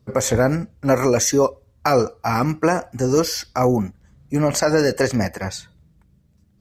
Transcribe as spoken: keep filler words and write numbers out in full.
Repassaran la relació alt a ample de dos a un i una alçada de tres metres.